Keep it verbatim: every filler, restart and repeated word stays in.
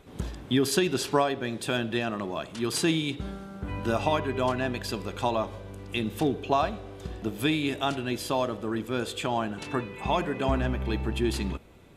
You'll see the spray being turned down and away. You'll see the hydrodynamics of the collar in full play. The V underneath side of the reverse chine hydrodynamically producing